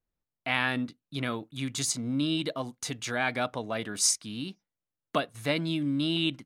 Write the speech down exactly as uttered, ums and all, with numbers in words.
and, you know, you just need a, to drag up a lighter ski, but then you need